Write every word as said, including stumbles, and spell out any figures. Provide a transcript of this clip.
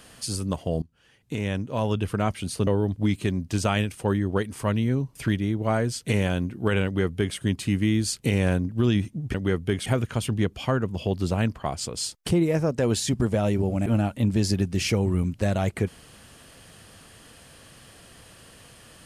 in the home and all the different options. So room, we can design it for you right in front of you, three D wise. And right in it, we have big screen T Vs and really we have big, have the customer be a part of the whole design process. Katie, I thought that was super valuable when I went out and visited the showroom, that I could